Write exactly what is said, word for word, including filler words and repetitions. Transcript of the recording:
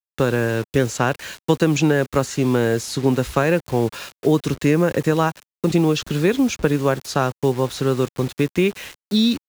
para pensar. Voltamos na próxima segunda-feira com outro tema. Até lá, continua a escrever-nos para eduardo sá arroba observador ponto pt e